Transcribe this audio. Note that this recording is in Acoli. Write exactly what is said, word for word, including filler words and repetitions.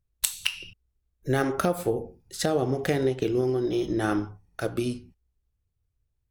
Nam Kafo cawa mukene kilwongo ni nam Kabi.